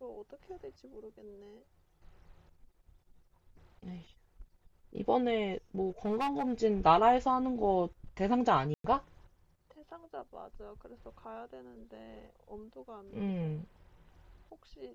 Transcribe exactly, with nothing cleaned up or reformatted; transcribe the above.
그걸 어떻게 해야 될지 모르겠네. 에이, 이번에 뭐 건강검진 나라에서 하는 거 대상자 아닌가? 대상자 맞아. 그래서 가야 되는데 엄두가 안 나. 음, 혹시